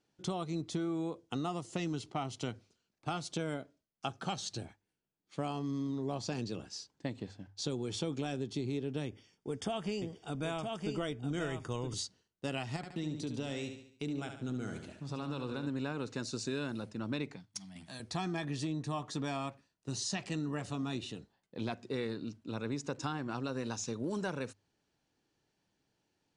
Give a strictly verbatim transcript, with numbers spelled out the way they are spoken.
Talking to another famous pastor, Pastor Acosta from Los Angeles. Thank you, sir. So we're so glad that you're here today. We're talking about we're talking the great miracles the, that are happening today in Latin America. Estamos hablando de los grandes milagros que han sucedido en Latinoamérica. Uh, Time magazine talks about the Second Reformation. La, eh, la revista Time habla de la segunda reforma.